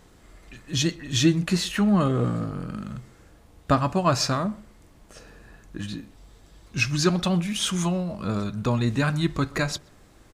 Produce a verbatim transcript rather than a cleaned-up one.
J'ai j'ai une question, heu, par rapport à ça. J'ai je vous ai entendu souvent, heu, dans les derniers podcasts